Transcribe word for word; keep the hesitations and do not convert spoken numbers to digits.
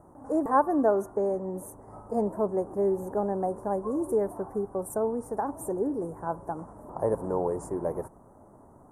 If having those bins in public loos is going to make life easier for people, so we should absolutely have them. I'd have no issue, like if